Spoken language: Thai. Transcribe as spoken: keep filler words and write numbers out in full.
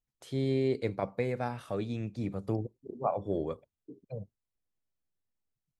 ที่เอ็มบัปเป้ป่ะเขายิงกี่ประตูว่าโอ้โหแบบ